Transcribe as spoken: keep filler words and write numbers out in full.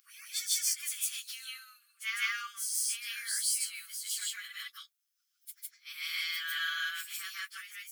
We should take you downstairs to Mister Medical. And, uh, have Doctor